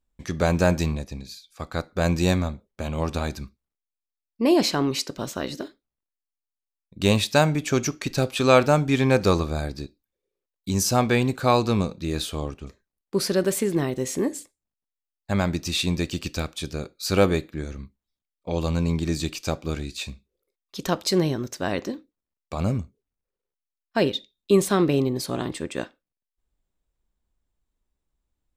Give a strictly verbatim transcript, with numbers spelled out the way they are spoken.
Çünkü benden dinlediniz. Fakat ben diyemem, ben oradaydım. Ne yaşanmıştı pasajda? Gençten bir çocuk kitapçılardan birine dalıverdi. İnsan beyni kaldı mı diye sordu. Bu sırada siz neredesiniz? Hemen bitişiğindeki kitapçıda sıra bekliyorum. Oğlanın İngilizce kitapları için. Kitapçı ne yanıt verdi? Bana mı? Hayır, insan beynini soran çocuğa.